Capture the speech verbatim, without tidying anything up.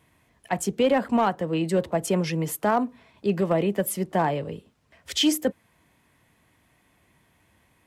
А теперь Ахматова идет по тем же местам и говорит о Цветаевой. В чисто